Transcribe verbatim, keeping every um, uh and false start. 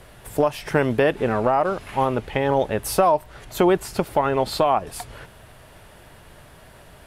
flush trim bit in a router on the panel itself, so it's to final size.